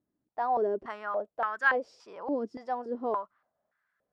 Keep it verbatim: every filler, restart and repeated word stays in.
当我的朋友倒在血泊之中之后，